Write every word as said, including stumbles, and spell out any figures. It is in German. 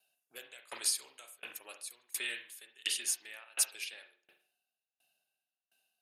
Wenn der Kommission dafür Informationen fehlen, finde ich es mehr als beschämend.